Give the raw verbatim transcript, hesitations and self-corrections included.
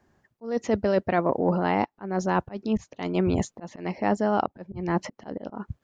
Ulice byly pravoúhlé a na západní straně města se nacházela opevněná citadela.